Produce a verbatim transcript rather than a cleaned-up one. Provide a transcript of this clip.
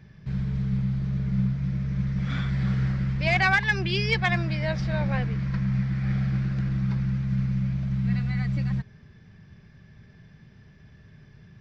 Voy a grabarlo en vídeo para enviárselo a Gaby.